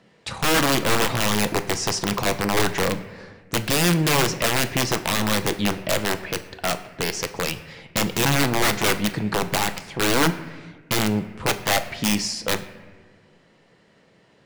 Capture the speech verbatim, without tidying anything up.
totally overhauling it with this system called the wardrobe. The game knows every piece of armor that you've ever picked up, basically. And in your wardrobe, you can go back through and put that piece of